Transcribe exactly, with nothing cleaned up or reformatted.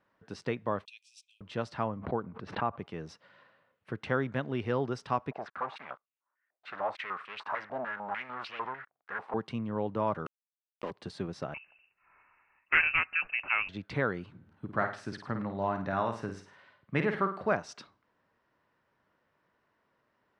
the State Bar of Texas know just how important this topic is. For Terry Bentley Hill, this topic is personal. She lost her first husband and nine years later, their fourteen-year-old daughter, both to suicide. Terry, who practices criminal law in Dallas, has made it her quest